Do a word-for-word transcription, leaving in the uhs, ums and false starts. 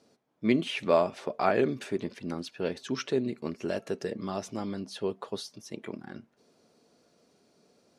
Münch war vor allem für den Finanzbereich zuständig und leitete Maßnahmen zur Kostensenkung ein.